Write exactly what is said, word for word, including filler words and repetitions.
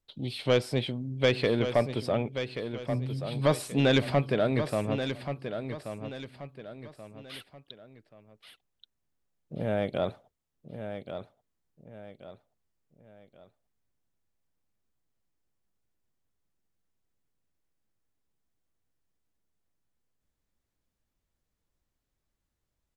Ich weiß nicht, welcher Ich weiß Elefant nicht, das an, welcher Elefant das an, was ein Elefant den was angetan ein hat. Elefant den angetan hat. Elefant den angetan hat. Elefant den angetan hat. Ja, egal. Ja, egal. Ja, egal. Ja, egal.